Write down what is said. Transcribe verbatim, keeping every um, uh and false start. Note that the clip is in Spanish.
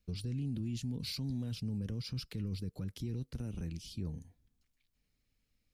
Los del hinduismo son más numerosos que los de cualquier otra religión.